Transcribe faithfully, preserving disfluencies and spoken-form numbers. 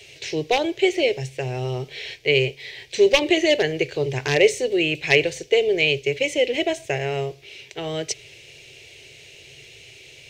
두 번 폐쇄해봤어요. 네, 두 번 폐쇄해봤는데 그건 다 알에스브이 바이러스 때문에 이제 폐쇄를 해봤어요. 어,